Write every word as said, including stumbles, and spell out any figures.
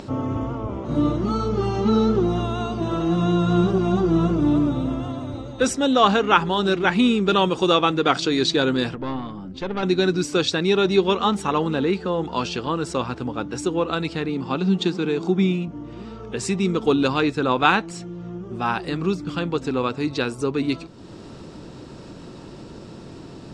بسم الله الرحمن الرحیم. به نام خداوند بخشایشگر مهربان. شنوندگان دوست داشتنی رادیو قرآن، سلام علیکم. عاشقان ساحت مقدس قرآن کریم، حالتون چطوره؟ خوبین؟ رسیدیم به قله های تلاوت و امروز میخوایم با تلاوت های جذاب یک